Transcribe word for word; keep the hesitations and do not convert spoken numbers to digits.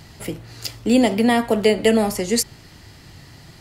fi lii nag dinaa ko dénoncer juste